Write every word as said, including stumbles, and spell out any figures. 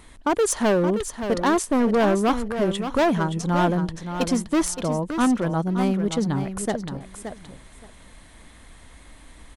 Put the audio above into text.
Others hold, Others hold that as there were rough-coated greyhounds in Ireland, it is this dog, under another name, which is now accepted.